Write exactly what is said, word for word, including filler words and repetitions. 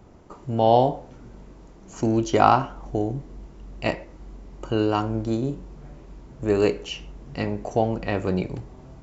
Mall Thuja Home At Pelangi Village and Kwong Avenue